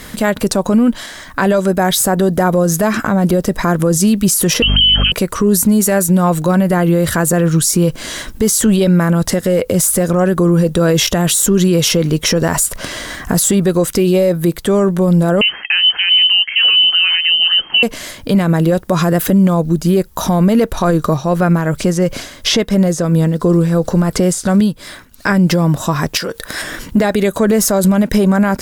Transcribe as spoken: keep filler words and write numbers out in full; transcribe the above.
کرد که تاکنون علاوه بر صد و دوازده عملیات پروازی، بیست و شش که کروز نیز از ناوگان دریای خزر روسیه به سوی مناطق استقرار گروه داعش در سوریه شلیک شده است. از سوی به گفته ویکتور بوندارو این عملیات با هدف نابودی کامل پایگاه‌ها و مراکز شبه نظامیان گروه حکومت اسلامی انجام خواهد شد. دبیر کل سازمان پیمان